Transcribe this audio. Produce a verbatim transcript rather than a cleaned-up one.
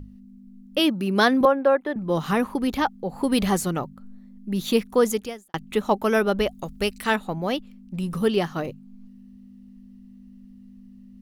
এই বিমানবন্দৰটোত বহাৰ সুবিধা অসুবিধাজনক, বিশেষকৈ যেতিয়া যাত্ৰীসকলৰ বাবে অপেক্ষাৰ সময় দীঘলীয়া হয়।